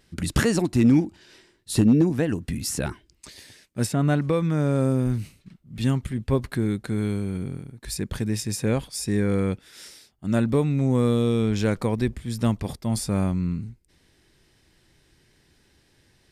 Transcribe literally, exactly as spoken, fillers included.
Plus, présentez-nous ce nouvel opus. Bah, c'est un album euh, bien plus pop que, que, que ses prédécesseurs. C'est euh, un album où euh, j'ai accordé plus d'importance à,